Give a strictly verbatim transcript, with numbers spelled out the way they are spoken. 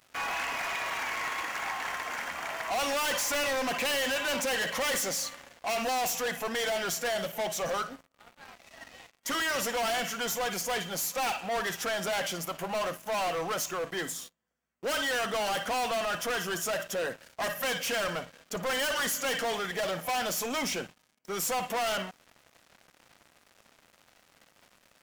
Unlike Senator McCain, it didn't take a crisis on Wall Street for me to understand that folks are hurting. Two years ago, I introduced legislation to stop mortgage transactions that promoted fraud or risk or abuse. One year ago, I called on our Treasury Secretary, our Fed Chairman, to bring every stakeholder together and find a solution to the subprime